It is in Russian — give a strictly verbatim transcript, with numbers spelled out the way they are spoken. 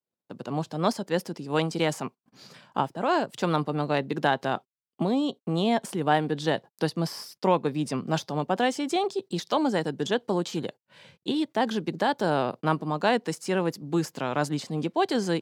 потому что оно соответствует его интересам. А второе, в чем нам помогает Big Data, мы не сливаем бюджет. То есть мы строго видим, на что мы потратили деньги и что мы за этот бюджет получили. И также Big Data нам помогает тестировать быстро различные гипотезы